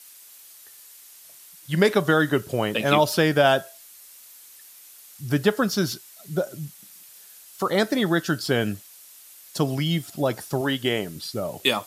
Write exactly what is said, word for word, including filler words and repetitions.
You make a very good point. Thank and you. I'll say that the difference is the, for Anthony Richardson to leave like three games though. Yeah.